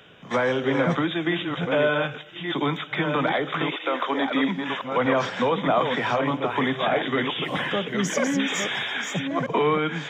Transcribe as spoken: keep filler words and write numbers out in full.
Weil wenn ein Bösewicht äh, zu uns kommt und einbricht, dann kann ich dem eine auf die Nasen aufhauen und der Polizei übergeben. Und